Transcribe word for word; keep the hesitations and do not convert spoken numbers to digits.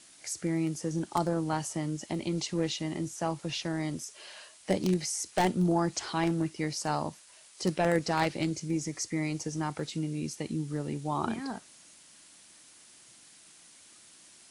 experiences and other lessons and intuition and self-assurance, that you've spent more time with yourself to better dive into these experiences and opportunities that you really want. Yeah.